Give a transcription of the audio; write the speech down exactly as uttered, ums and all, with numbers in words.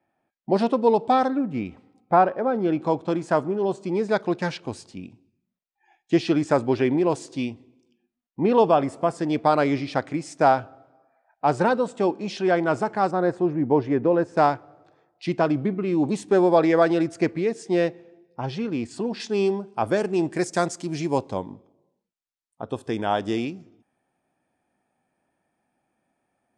Možno to bolo pár ľudí, pár evanjelikov, ktorí sa v minulosti nezľaklo ťažkostí. Tešili sa z Božej milosti, milovali spasenie Pána Ježiša Krista a s radosťou išli aj na zakázané služby Božie do lesa, čítali Bibliu, vyspevovali evanjelické piesne a žili slušným a verným kresťanským životom. A to v tej nádeji,